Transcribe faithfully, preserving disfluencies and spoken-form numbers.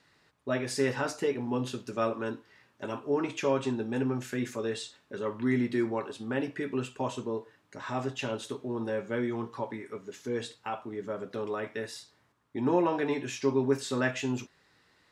Like I say, it has taken months of development, and I'm only charging the minimum fee for this as I really do want as many people as possible to have a chance to own their very own copy of the first app we've ever done like this. You no longer need to struggle with selections.